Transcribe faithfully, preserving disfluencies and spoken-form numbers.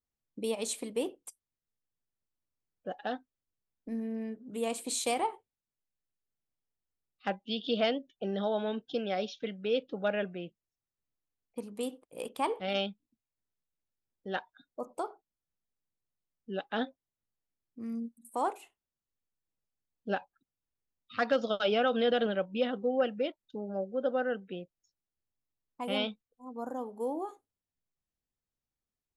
بيعيش في البيت؟ لا. مم، بيعيش في الشارع؟ هديكي هند ان هو ممكن يعيش في البيت وبره البيت. في البيت، آه، كلب؟ ايه. لا. قطة؟ لا. مم، فار؟ لا. حاجة صغيرة وبنقدر نربيها جوه البيت وموجودة بره البيت. حاجة ايه. بره وجوه؟